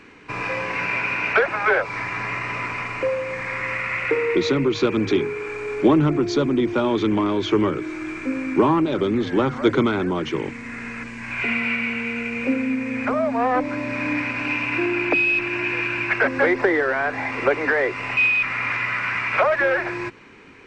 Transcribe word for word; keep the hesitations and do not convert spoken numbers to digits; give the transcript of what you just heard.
This is it. December seventeenth, one hundred seventy thousand miles from Earth. Ron Evans left the command module. Hello, Mom. We see you, Ron. Looking great. Okay.